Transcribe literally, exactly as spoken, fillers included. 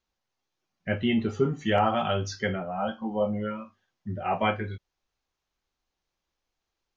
Er diente fünf Jahre als Generalgouverneur und arbeitete